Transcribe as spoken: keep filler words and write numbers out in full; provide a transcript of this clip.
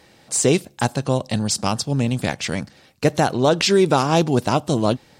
Safe, ethical, and responsible manufacturing. Get that luxury vibe without the lug.